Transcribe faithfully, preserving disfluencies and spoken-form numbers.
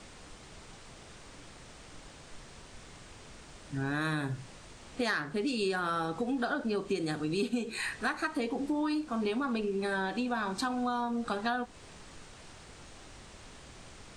À, thế à? Thế thì, ờ, cũng đỡ được nhiều tiền nhỉ? Bởi vì rác hát thế cũng vui, còn nếu mà mình, ờ, đi vào trong, ơ, quán kara